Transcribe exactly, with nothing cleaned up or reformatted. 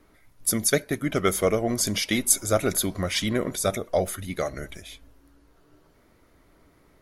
Zum Zweck der Güterbeförderung sind stets Sattelzugmaschine und Sattelauflieger nötig.